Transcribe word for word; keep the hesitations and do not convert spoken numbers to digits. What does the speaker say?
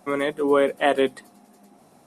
units were added.